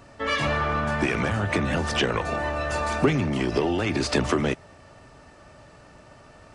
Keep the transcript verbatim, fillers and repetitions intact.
The American Health Journal, bringing you the latest information.